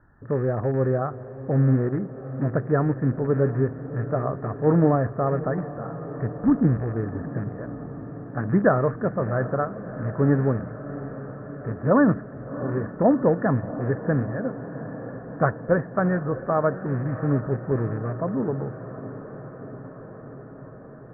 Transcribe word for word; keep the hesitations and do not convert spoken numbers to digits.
Tovia hovoria o miery, no tak ja musím povedať, že, že tá, tá formula je stále tá istá. Keď Putin povie, že chce mier, tak vydá rozkaz sa zajtra, je koniec vojny. Keď Zelenský povie v tomto okamihu, že chce mier, tak prestane dostávať tú zvýšenú podporu zo západu, lebo